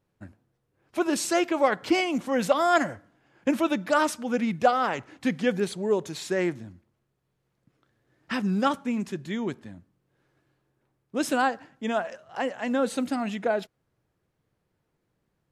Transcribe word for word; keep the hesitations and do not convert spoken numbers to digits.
For the sake of our King, for His honor, and for the gospel that He died to give this world to save them. Have nothing to do with them. Listen, I you know I, I know sometimes you guys